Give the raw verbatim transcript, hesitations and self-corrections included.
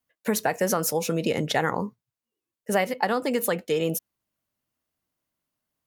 perspectives on social media in general. Because I, th- I don't think it's like dating.